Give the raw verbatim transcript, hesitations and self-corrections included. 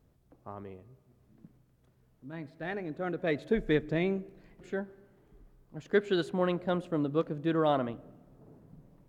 Amen. Remain standing and turn to page two fifteen. Scripture. Our scripture this morning comes from the book of Deuteronomy.